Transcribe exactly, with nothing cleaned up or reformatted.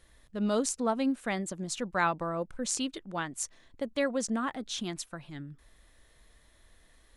The most loving friends of Mister Browborough perceived at once that there was not a chance for him.